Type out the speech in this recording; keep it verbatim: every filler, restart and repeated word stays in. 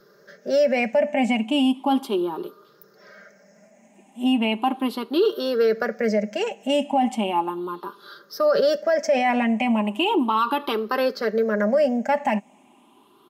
ఈ vapour ప్రెషర్కి equal చేయాలి. ఈ వేపర్ ప్రెషర్ని ఈ వేపర్ ప్రెషర్కి ఈక్వల్ చేయాలన్నమాట. సో ఈక్వల్ చేయాలంటే మనకి బాగా టెంపరేచర్ని మనము ఇంకా తగ్గి